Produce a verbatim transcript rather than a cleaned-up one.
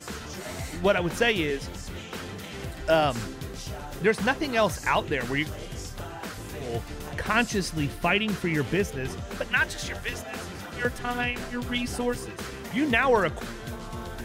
what I would say is, um, there's nothing else out there where you're consciously fighting for your business, but not just your business, your time, your resources. You now are a